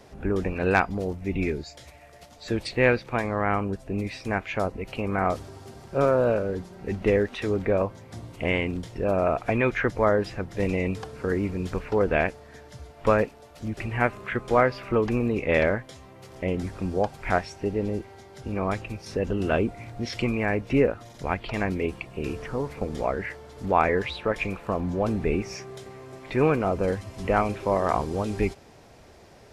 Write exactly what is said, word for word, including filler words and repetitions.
uploading a lot more videos. So today I was playing around with the new snapshot that came out uh, a day or two ago, and uh, I know tripwires have been in for even before that, but you can have tripwires floating in the air and you can walk past it, and it, you know, I can set a light. This gave me an idea. Why can't I make a telephone wire, wire stretching from one base to another down far on one big